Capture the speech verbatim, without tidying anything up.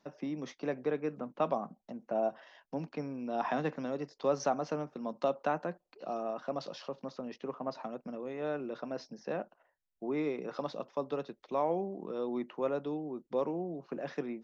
في مشكلة كبيرة جدا طبعا. انت ممكن حيواناتك المنوية دي تتوزع مثلا في المنطقة بتاعتك، آه، خمس أشخاص مثلا يشتروا خمس حيوانات منوية لخمس نساء، والخمس أطفال دول يطلعوا آه، ويتولدوا ويكبروا، وفي الآخر